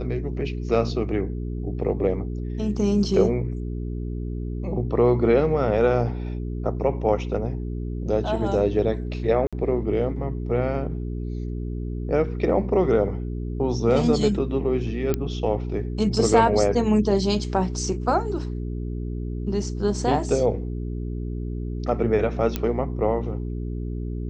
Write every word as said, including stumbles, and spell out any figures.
mesmo pesquisar sobre o, o problema. Entendi. Então, o programa era a proposta, né, da atividade, uhum. era criar um programa para era criar um programa usando Entendi. a metodologia do software. E tu sabe se tem muita gente participando desse processo? Então, a primeira fase foi uma prova